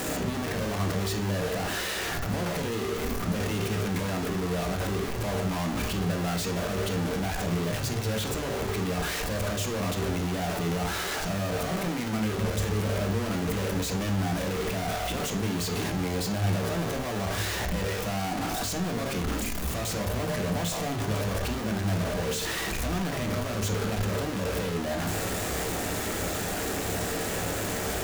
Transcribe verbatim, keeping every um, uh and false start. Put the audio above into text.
viime kerrallahan tuli silleen, että Valtteri veti Kirtin pojan yli ja lähti paukumaan kilvellään siellä kaikkien nähtäville. Sitten se loppukin ja jatkai suoraan siitä mihin jäätiin. Ja tarkemmin mä nyt voisin ruveta vuonna nyt tietää missä mennään, eli jakso viisi, niin se nähdään tällä tavalla, että Samuel Vaki taas Valtteria vastaan ja ovat kilven häneltä pois. Tämän näkeen kaverus lähtee omille teilleen.